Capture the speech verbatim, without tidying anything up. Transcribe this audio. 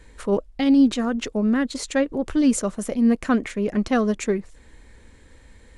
for any judge or magistrate or police officer in the country and tell the truth.